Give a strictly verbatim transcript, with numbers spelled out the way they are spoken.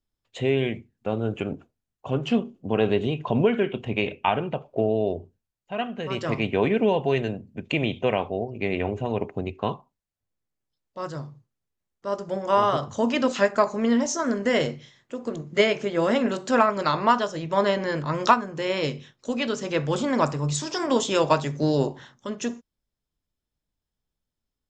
제일 나는 좀 건축, 뭐라 해야 되지? 건물들도 되게 아름답고 사람들이 맞아, 되게 여유로워 보이는 느낌이 있더라고. 이게 영상으로 보니까. 맞아. 나도 어, 뭔가 그- 거기도 갈까 고민을 했었는데 조금 내 그 여행 루트랑은 안 맞아서 이번에는 안 가는데 거기도 되게 멋있는 것 같아. 거기 수중도시여가지고 건축